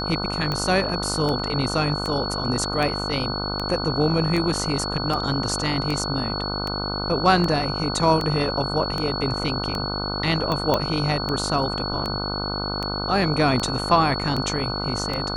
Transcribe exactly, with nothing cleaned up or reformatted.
he became so absorbed in his own thoughts on this great theme that the woman who was his could not understand his mood. But one day he told her of what he had been thinking, and of what he had resolved upon. "I am going to the fire country," he said.